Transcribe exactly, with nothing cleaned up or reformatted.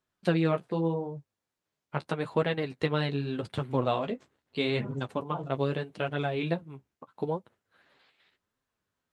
Ha habido harto, harta mejora en el tema de los transbordadores, que es una forma para poder entrar a la isla más cómoda.